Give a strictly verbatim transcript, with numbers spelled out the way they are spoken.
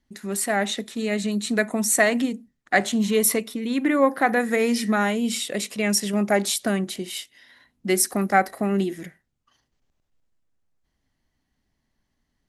Você acha que a gente ainda consegue atingir esse equilíbrio ou cada vez mais as crianças vão estar distantes desse contato com o livro?